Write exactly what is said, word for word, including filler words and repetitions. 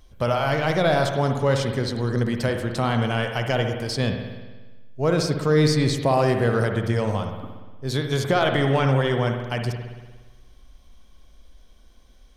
But I, I got to ask one question because we're going to be tight for time, and I, I got to get this in. What is the craziest foul you've ever had to deal on? Is there, there's got to be one where you went, I just...